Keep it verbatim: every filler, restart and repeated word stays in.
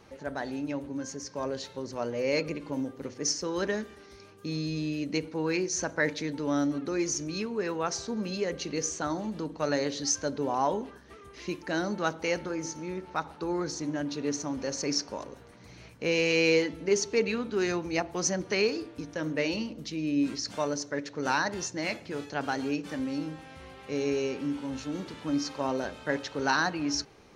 Trabalhei em algumas escolas de Pouso Alegre como professora e depois, a partir do ano dois mil, eu assumi a direção do Colégio Estadual, ficando até dois mil e quatorze na direção dessa escola. É, nesse período eu me aposentei e também de escolas particulares, né, que eu trabalhei também é, em conjunto com escola particular e escola